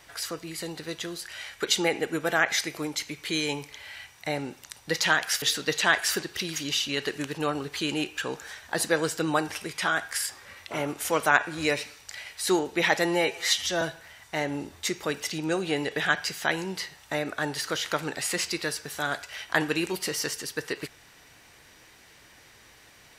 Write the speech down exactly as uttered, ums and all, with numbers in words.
for these individuals, which meant that we were actually going to be paying um, the tax for, so the tax for the previous year that we would normally pay in April, as well as the monthly tax um, for that year. So we had an extra um, two point three million that we had to find, um, and the Scottish Government assisted us with that, and were able to assist us with it.